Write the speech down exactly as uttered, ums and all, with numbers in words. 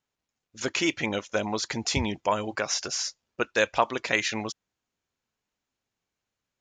The keeping of them was continued by Augustus, but their publication was